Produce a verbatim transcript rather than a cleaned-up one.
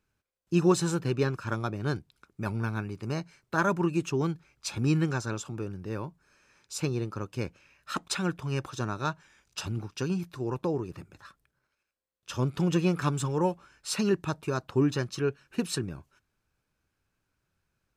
이곳에서 데뷔한 가랑가맨은 명랑한 리듬에 따라 부르기 좋은 재미있는 가사를 선보였는데요. 생일은 그렇게 합창을 통해 퍼져나가 전국적인 히트곡으로 떠오르게 됩니다. 전통적인 감성으로 생일 파티와 돌잔치를 휩쓸며